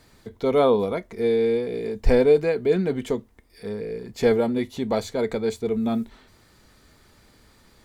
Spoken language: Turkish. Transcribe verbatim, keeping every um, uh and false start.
Doktoral olarak e, T R'de benim de birçok e, çevremdeki başka arkadaşlarımdan